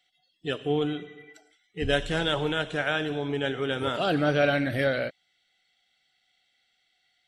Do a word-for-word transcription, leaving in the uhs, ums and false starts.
يقول: إذا كان هناك عالم من العلماء قال مثلا هي